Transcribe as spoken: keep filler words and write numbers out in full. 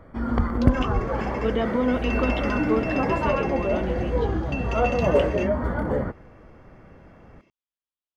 Godaboro e got mabor kabisa e Muhoroni region.